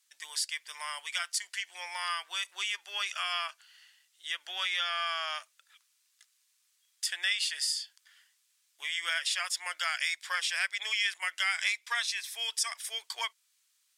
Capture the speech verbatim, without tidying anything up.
Do a skip the line. We got two people on line. Where, where your boy, uh, your boy, uh, Tenacious? Where you at? Shout out to my guy, A Pressure. Happy New Year's, my guy, A Pressure. Full top, full court.